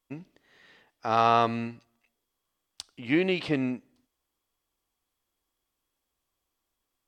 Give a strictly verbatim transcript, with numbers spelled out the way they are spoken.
Um, uni can